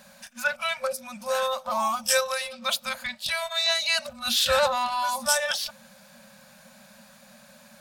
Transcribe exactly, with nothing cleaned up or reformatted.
Закрой басмутло, делаю то, что хочу, я еду на шоу. Знаешь,